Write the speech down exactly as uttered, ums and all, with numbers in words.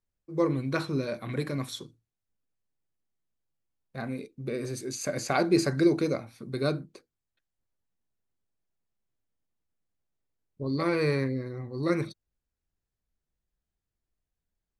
أكبر من دخل أمريكا نفسه. يعني ب- س- ساعات بيسجلوا كده بجد. والله والله نفسي.